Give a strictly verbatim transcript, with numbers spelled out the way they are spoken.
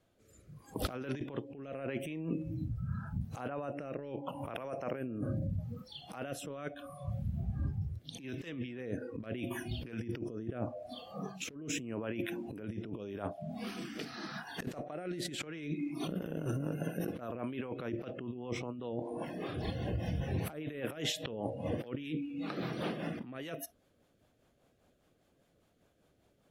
Alderdi Popularrarekin arabatarrok, arabatarren arazoak irten bide barik geldituko dira, soluzio barik geldituko dira. Eta paralizis hori, eta Ramiro aipatu du oso ondo, aire gaizto hori maiatz